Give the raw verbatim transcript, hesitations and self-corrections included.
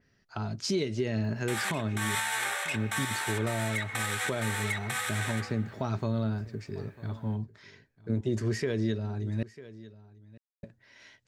啊借鉴他的创意，什么地图了，然后怪物了，然后现画风了，就是然后用地图设计了里面的设计了里面的